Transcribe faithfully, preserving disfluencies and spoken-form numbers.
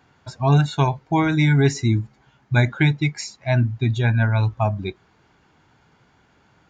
was also poorly received by critics and the general public.